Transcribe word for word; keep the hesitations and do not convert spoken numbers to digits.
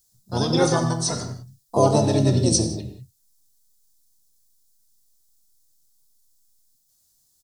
Bana biraz anlatsana. Orada nereleri gezebilirim?